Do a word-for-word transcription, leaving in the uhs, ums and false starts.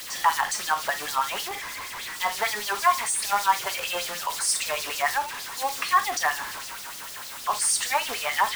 That's number nine. And then the rest are either in Australia or Canada. Australia